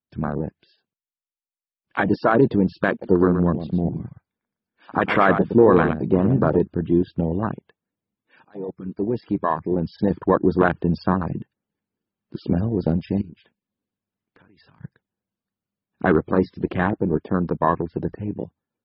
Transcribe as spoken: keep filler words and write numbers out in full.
to my lips. I decided to inspect the room once more. I tried the floor lamp again, but it produced no light. I opened the whiskey bottle and sniffed what was left inside. The smell was unchanged. Cutty Sark. I replaced the cap and returned the bottle to the table.